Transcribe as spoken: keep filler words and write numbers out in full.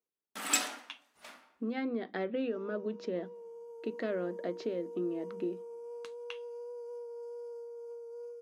Nyanya aryo ma gucek ki karot acel ingetgi.